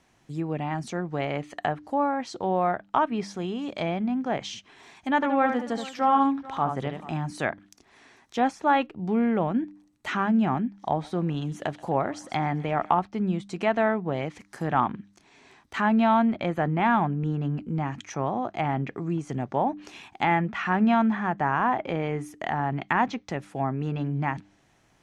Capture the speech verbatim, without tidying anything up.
You would answer with of course or obviously in English. In other words, it's a strong positive answer. Just like 물론, 당연 also means of course, and they are often used together with 그럼. 당연 is a noun meaning natural and reasonable, and 당연하다 is an adjective form meaning natural.